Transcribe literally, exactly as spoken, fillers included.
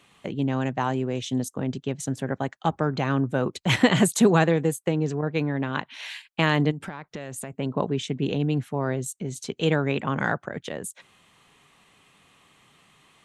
you know, an evaluation is going to give some sort of like up or down vote as to whether this thing is working or not. And in practice, I think what we should be aiming for is, is to iterate on our approaches.